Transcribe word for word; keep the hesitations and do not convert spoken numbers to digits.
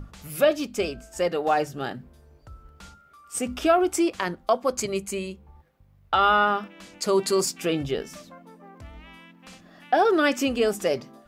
"Vegetate," said the wise man. Security and opportunity are total strangers. Earl Nightingale said,